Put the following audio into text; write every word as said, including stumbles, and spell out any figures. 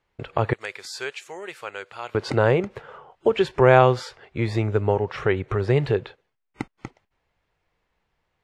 I could make a search for it if I know part of its name, or just browse using the model tree presented.